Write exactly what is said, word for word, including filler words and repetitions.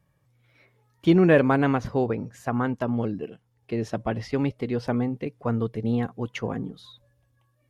Tiene una hermana más joven, Samantha Mulder, que desapareció misteriosamente cuando tenía ocho años.